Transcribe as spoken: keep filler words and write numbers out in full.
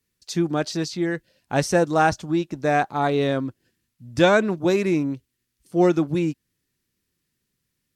too much this year. I said last week that I am done waiting for the week